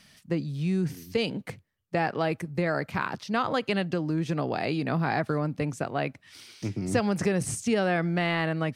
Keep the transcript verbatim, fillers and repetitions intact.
that you think that like they're a catch, not like in a delusional way. You know how everyone thinks that like mm-hmm. someone's going to steal their man and like